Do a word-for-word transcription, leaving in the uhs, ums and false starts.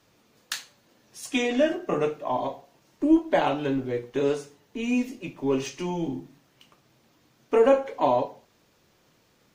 Scalar product of two parallel vectors is equals to product of